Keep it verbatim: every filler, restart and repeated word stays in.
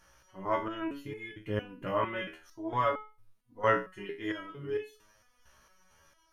haben Sie denn damit vor?, wollte er wissen.